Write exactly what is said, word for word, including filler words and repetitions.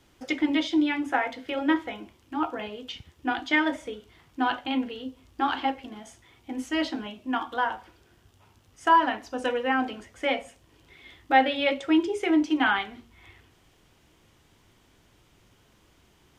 To condition young Tsar to feel nothing, not rage, not jealousy, not envy, not happiness, and certainly not love. Silence was a resounding success. By the year twenty seventy-nine,